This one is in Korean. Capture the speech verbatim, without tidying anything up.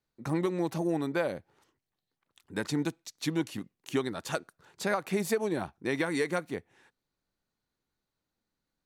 강변북로 타고 오는데 내가 지금도 지금도 기, 기억이 나. 차, 차가 케이 세븐이야. 얘기하, 얘기할게.